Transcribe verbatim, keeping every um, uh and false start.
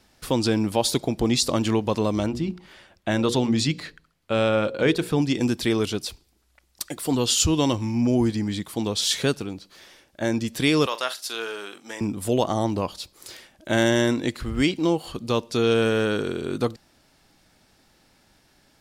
van zijn vaste componist Angelo Badalamenti. En dat is al muziek uh, uit de film die in de trailer zit. Ik vond dat zodanig mooi, die muziek. Ik vond dat schitterend. En die trailer had echt uh, mijn volle aandacht. En ik weet nog dat, uh, dat ik